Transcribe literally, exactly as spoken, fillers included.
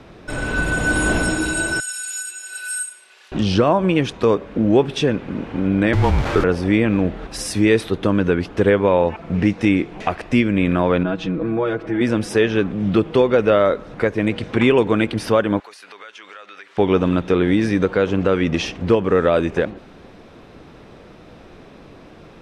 Žao mi je što uopće nemam razvijenu svijest o tome da bih trebao biti aktivniji na ovaj način. Moj aktivizam seže do toga da kad je neki prilog o nekim stvarima koji se događaju u gradu, da ih pogledam na televiziji i da kažem da vidiš, dobro radite.